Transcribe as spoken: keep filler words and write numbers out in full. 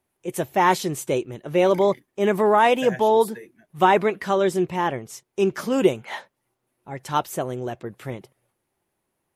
It's a fashion statement, available in a variety fashion of bold, statement. vibrant colors and patterns, including our top-selling leopard print.